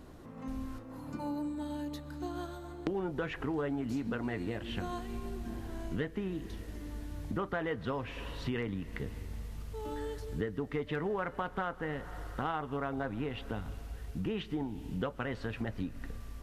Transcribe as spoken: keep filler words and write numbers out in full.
Unë do shkruaj një libër me vjershëm, dhe ti do ta lexosh si relikë. Dhe duke qëruar patate të ardhura nga vjeshta, gishtin do presësh me thikë.